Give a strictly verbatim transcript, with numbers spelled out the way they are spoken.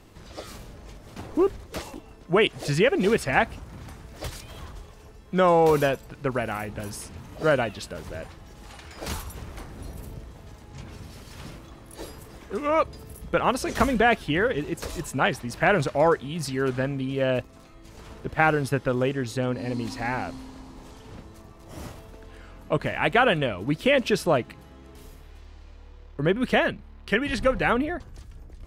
Whoop. Wait, does he have a new attack? No, that the red eye does. Red eye just does that. Whoop. But honestly, coming back here, it, it's it's nice. These patterns are easier than the uh, the patterns that the later zone enemies have. Okay, I gotta know. We can't just like, or maybe we can. Can we just go down here?